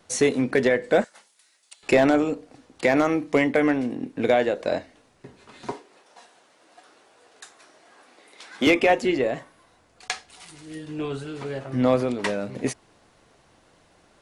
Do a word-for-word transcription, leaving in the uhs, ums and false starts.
से inkjet canal Canon printer में लगाया जाता है। ये क्या चीज है? नोजल वगैरह नोजल वगैरह इस